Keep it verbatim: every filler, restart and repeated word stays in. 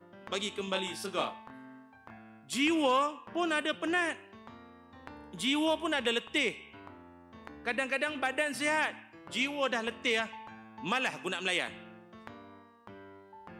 bagi kembali segar. Jiwa pun ada penat. Jiwa pun ada letih. Kadang-kadang badan sihat, jiwa dah letih lah. Malas aku nak melayan.